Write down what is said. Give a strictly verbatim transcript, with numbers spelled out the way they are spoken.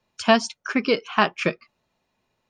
Test cricket hat-trick.